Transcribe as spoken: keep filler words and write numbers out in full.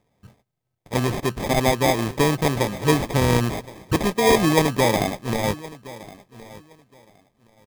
and just get the hell out of you're doing things on his terms, which is the way you want to go at it, you know.